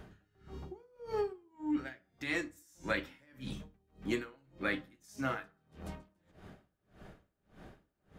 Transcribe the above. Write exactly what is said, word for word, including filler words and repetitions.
woo, like dense, like heavy, you know, like it's not,